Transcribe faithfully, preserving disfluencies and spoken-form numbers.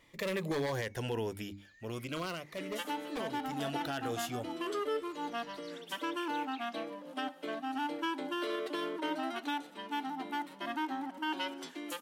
kana niguo wohete muruthi muruthi ni warakarire no gutinia mukanda ucio